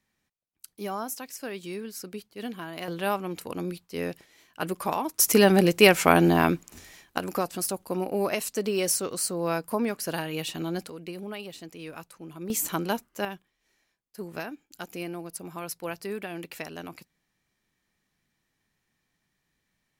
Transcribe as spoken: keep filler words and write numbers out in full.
Ja, strax före jul så bytte ju den här äldre av de två, de bytte ju advokat till en väldigt erfaren eh, advokat från Stockholm. Och efter det så, så kom ju också det här erkännandet. Och det hon har erkänt är ju att hon har misshandlat eh, Tove. Att det är något som har spårat ur där under kvällen. Och